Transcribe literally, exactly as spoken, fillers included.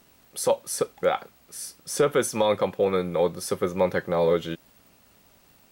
so, so, surface mount component or the surface mount technology